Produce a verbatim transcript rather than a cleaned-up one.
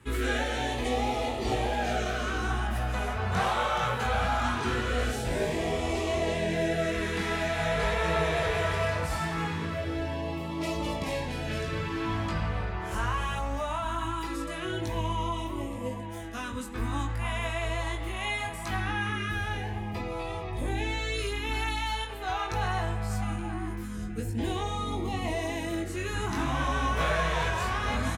With no